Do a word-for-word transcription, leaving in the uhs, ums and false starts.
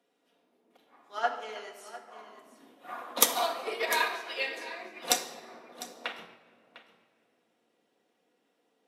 What is... What is... Oh, you're actually answering.